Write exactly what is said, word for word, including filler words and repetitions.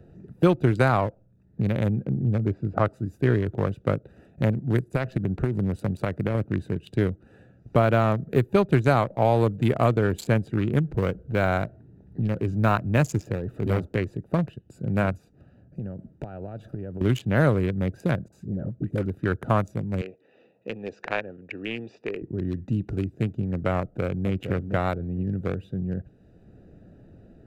filters out, you know, and, and you know, this is Huxley's theory, of course, but and it's actually been proven with some psychedelic research too. But um, it filters out all of the other sensory input that, you know, is not necessary for yeah. those basic functions. And that's, you know, biologically, evolutionarily, it makes sense, you know, because if you're constantly in this kind of dream state where you're deeply thinking about the nature of God and the universe, and you're